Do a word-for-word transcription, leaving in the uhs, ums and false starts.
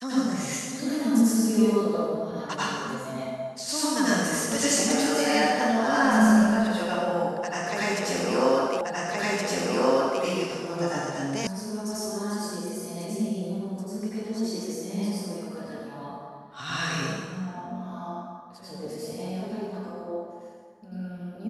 そうなんです。それでも続けようと思わなかったんですね。そうなんです。私がちょうどやったのは、その彼女がもう、あの、帰っちゃうよって、あの、帰っちゃうよっていうところだったんで。それは素晴らしいですね。ぜひ日本語続けてほしいですね、そういう方には。はい。あの、まあ、そうですね。やっぱりなんかこう、うーん、